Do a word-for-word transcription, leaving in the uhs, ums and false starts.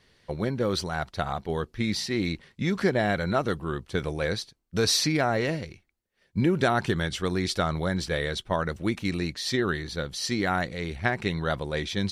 a Windows laptop, or P C, you could add another group to the list, the C I A. New documents released on Wednesday as part of WikiLeaks' series of C I A hacking revelations